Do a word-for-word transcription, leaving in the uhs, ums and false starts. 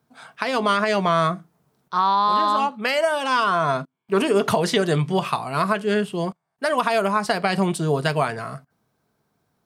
还有吗？还有吗？哦，我就说没了啦，我就有个口气有点不好，然后他就会说，那如果还有的话，下礼拜通知我再过来拿。